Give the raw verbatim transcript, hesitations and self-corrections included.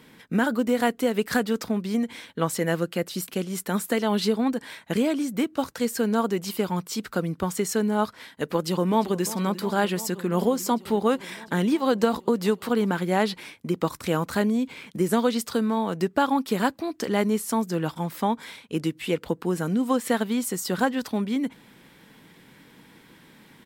Margot Desraté avec Radio Trombine, l'ancienne avocate fiscaliste installée en Gironde, réalise des portraits sonores de différents types comme une pensée sonore pour dire aux membres de son entourage ce que l'on ressent pour eux, un livre d'or audio pour les mariages, des portraits entre amis, des enregistrements de parents qui racontent la naissance de leur enfant et depuis elle propose un nouveau service sur Radio Trombine.